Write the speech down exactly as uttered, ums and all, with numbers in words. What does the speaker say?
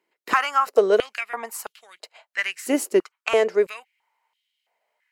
cutting off the little government support that existed and revoking